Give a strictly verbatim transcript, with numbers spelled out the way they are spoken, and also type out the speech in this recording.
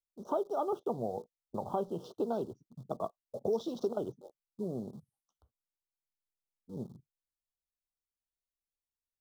最近あの人もの配信してないですね。なんか、更新してないですね。うん。うん。